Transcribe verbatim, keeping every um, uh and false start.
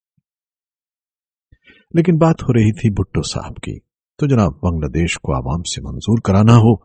लेकिन बात हो रही थी भुट्टो साहब की, तो जनाब बांग्लादेश को आवाम से मंजूर कराना हो